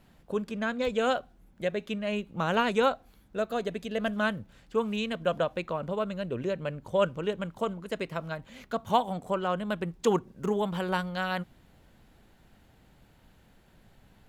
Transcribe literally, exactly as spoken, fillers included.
คุณกินน้ำเยอะๆอย่าไปกินไอ้หม่าล่าเยอะแล้วก็อย่าไปกินอะไรมันๆช่วงนี้เนี่ยดรอปๆไปก่อนเพราะว่าไม่งั้นเดี๋ยวเลือดมันข้นพอเลือดมันข้นมันก็จะไปทำงานกระเพาะของคนเราเนี่ยมันเป็นจุดรวมพลังงาน